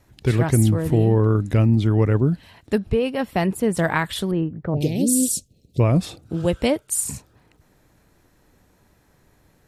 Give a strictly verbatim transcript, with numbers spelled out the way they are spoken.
They're looking for guns or whatever. The big offenses are actually glass, glass, whippets,